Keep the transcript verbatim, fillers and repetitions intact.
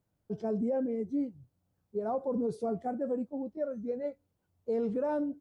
alcaldía de Medellín, liderado por nuestro alcalde Federico Gutiérrez, viene el gran